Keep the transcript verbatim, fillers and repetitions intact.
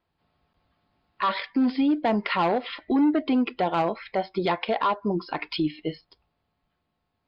Achten Sie beim Kauf unbedingt darauf, dass die Jacke atmungsaktiv ist.